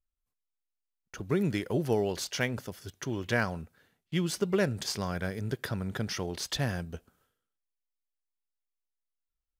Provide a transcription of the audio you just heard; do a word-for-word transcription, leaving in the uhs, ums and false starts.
To bring the overall strength of the tool down, use the Blend slider in the Common Controls tab.